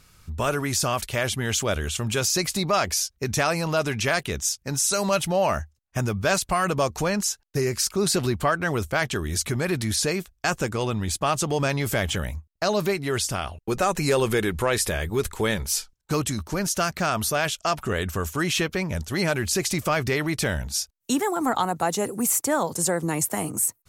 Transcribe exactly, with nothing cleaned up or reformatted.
Buttery soft cashmere sweaters from just sixty bucks, Italian leather jackets, and so much more. And the best part about Quince, they exclusively partner with factories committed to safe, ethical, and responsible manufacturing. Elevate your style without the elevated price tag with Quince. Go to quince.com slash upgrade for free shipping and three sixty-five day returns. Even when we're on a budget, we still deserve nice things.